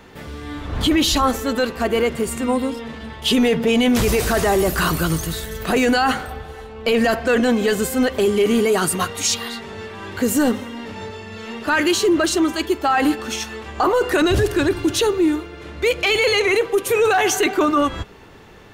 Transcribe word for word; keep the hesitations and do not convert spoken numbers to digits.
Kimi şanslıdır, kadere teslim olur. Kimi benim gibi kaderle kavgalıdır. Payına evlatlarının yazısını elleriyle yazmak düşer. Kızım, kardeşin başımızdaki talih kuşu. Ama kanadı kırık uçamıyor. Bir el ele verip uçuruversek onu.